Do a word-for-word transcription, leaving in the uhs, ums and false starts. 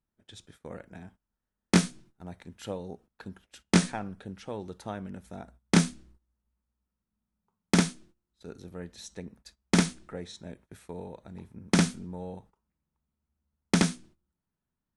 just before it now, and I control can, can control the timing of that, so it's a very distinct grace note before, and even even more